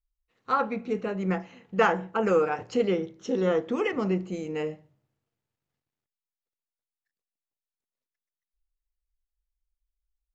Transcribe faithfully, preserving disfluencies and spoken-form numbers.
Abbi pietà di me. Dai, allora, ce le, ce le hai tu le monetine?